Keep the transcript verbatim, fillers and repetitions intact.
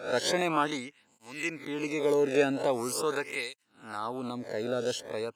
ರಕ್ಷಣೆ ಮಾಡಿ ಮುಂದಿನ ಪೀಳಿಗೆಗಳವ್ರಿಗೆ ಅಂತ ಉಳಿಸೋದಕ್ಕೆ ನಾವು ನಮ್ಮ ಕೈಲಾದಷ್ಟು ಪ್ರಯತ್ನ